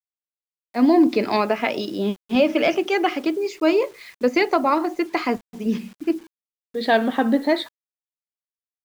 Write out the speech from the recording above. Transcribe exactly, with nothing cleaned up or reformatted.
ممكن اه ده حقيقي، يعني هي في الاخر كده ضحكتني شويه، بس هي طبعها ست حزين. مش عارفه، ما حبيتهاش.